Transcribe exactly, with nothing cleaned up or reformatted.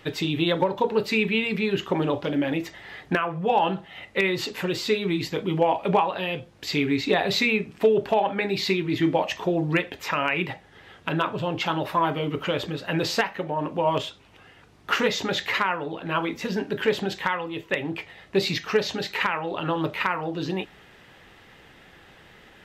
the T V. I've got a couple of T V reviews coming up in a minute. Now, one is for a series that we watch, well, a series, yeah, a four-part mini-series we watched called Riptide, and that was on Channel five over Christmas. And the second one was Christmas Carol. Now, it isn't the Christmas Carol you think. This is Christmas Carol, and on the Carol there's an E.